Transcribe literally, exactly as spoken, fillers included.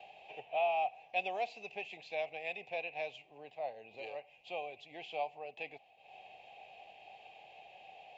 Uh, and the rest of the pitching staff, now Andy Pettitte has retired, is that yeah. right? So it's yourself, right? Take a